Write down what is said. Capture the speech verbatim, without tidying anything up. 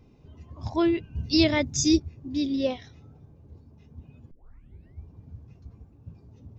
Rue Iraty, Billière